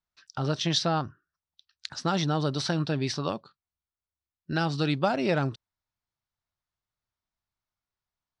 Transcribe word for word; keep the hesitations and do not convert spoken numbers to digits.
a začneš sa snažiť naozaj dosiahnuť ten výsledok, navzdory bariéram,